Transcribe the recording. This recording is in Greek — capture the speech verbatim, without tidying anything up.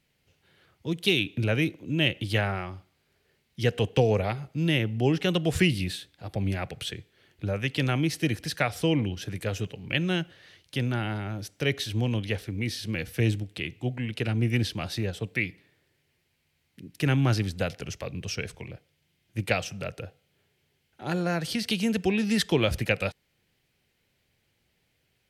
Οκ, okay, δηλαδή, ναι, για, για το τώρα, ναι, μπορείς και να το αποφύγεις από μια άποψη. Δηλαδή και να μην στηριχτείς καθόλου σε δικά σου δεδομένα και να τρέξεις μόνο διαφημίσεις με Facebook και Google και να μην δίνεις σημασία στο τι. Και να μην μαζεύεις data τέλος πάντων τόσο εύκολα. Δικά σου data. Αλλά αρχίζει και γίνεται πολύ δύσκολο αυτή η κατάσταση.